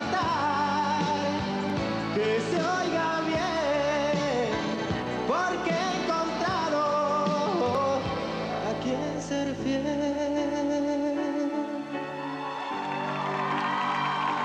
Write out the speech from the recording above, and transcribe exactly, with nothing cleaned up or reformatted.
Que se oiga bien, porque he encontrado a quien ser fiel.